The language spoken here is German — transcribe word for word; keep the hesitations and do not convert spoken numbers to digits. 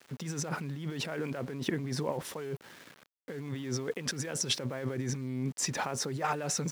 diese Sachen liebe ich halt und da bin ich irgendwie so auch voll irgendwie so enthusiastisch dabei bei diesem Zitat so, ja, lass uns